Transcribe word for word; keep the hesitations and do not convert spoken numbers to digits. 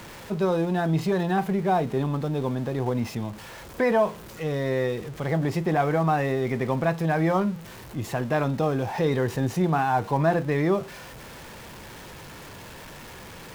De una misión en África y tenés un montón de comentarios buenísimos. Pero, eh, por ejemplo, hiciste la broma de que te compraste un avión y saltaron todos los haters encima a comerte vivo.